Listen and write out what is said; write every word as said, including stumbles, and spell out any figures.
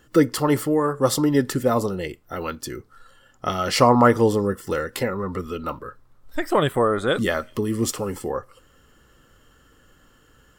like twenty-four, WrestleMania two thousand eight I went to. Uh, Shawn Michaels and Ric Flair. I can't remember the number. I think twenty-four is it. Yeah, I believe it was twenty-four.